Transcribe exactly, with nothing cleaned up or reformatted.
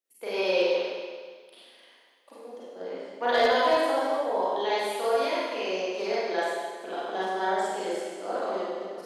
te, ¿cómo te puedo decir? Bueno, el manga es más como la historia que quiere plas, plasmar el escritor, obviamente.